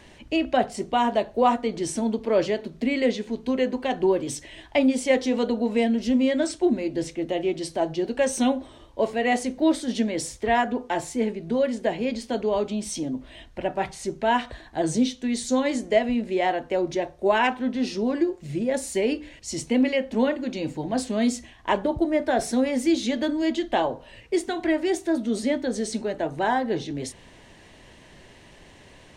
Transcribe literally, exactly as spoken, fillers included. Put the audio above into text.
em participar da quarta edição do projeto Trilhas de Futuro Educadores. A iniciativa do Governo de Minas, por meio da Secretaria de Estado de Educação, oferece cursos de mestrado a servidores da rede estadual de ensino. Para participar, as instituições devem enviar até o dia quatro de julho, via S E I, Sistema Eletrônico de Informações, a documentação exigida no edital. Estão previstas duzentas e cinquenta vagas de mestrado.